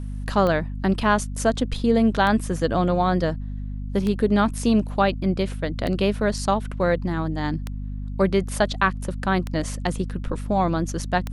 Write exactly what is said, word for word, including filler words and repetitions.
colour, and cast such appealing glances at Onawandah that he could not seem quite indifferent, and gave her a soft word now and then, or did such acts of kindness as he could perform unsuspected.